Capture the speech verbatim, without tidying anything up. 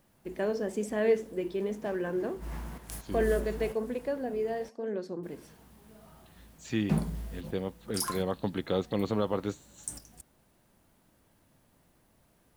complicados, así sabes de quién está hablando. Sí, Con lo que te complicas la vida es con los hombres. sí, el tema, el problema complicado es con los hombres, aparte es